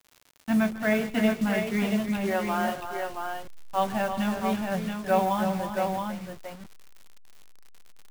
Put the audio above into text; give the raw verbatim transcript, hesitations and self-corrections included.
I'm afraid that if my dream is realized, I'll have no reason to go on the go on the things.